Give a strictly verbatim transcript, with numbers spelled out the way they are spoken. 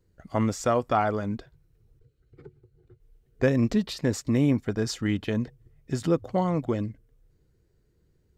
on the South Island. The indigenous name for this region is Lekwungen.